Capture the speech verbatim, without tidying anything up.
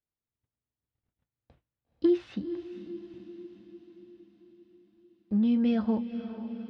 Ici. Numéro